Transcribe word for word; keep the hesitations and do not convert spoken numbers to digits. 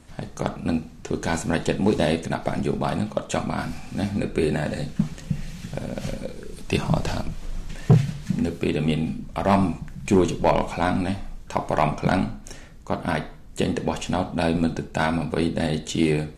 hay còn nâng thôi ca xem ra trận mũi đây cái bạn dụ bài nó còn cho bạn nè nửa pê này đấy thì họ thầm nửa pê là mình rom chui cho bò khăn này thọc rom khăn còn ai trên từ bò cháo đây mình tự ta mà với đây chia